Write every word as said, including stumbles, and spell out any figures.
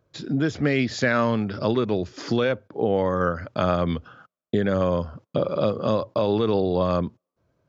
this may sound a little flip or, um, you know, a, a, a little um,